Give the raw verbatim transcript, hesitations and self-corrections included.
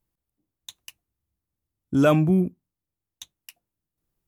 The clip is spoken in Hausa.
lambu